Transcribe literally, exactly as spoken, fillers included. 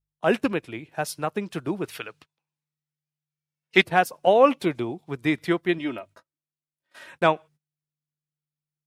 ultimately has nothing to do with Philip. It has all to do with the Ethiopian eunuch. Now,